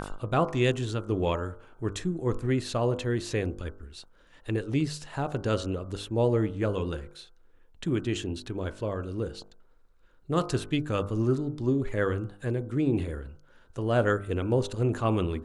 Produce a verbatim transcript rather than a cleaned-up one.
About the edges of the water were two or three solitary sandpipers, and at least half a dozen of the smaller yellowlegs, two additions to my Florida list. Not to speak of a little blue heron and a green heron, the latter in a most uncommonly